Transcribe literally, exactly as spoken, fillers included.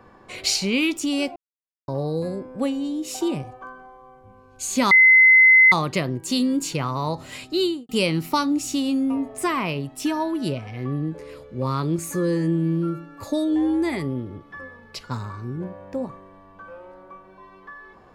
石阶头微现，小整金桥，一点芳心在娇眼，王孙空嫩长断。